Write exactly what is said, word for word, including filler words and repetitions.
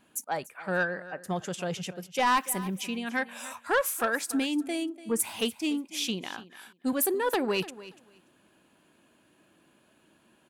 like her tumultuous relationship with Jax and him cheating on her. Her first main thing was hating Sheena, who was another waitress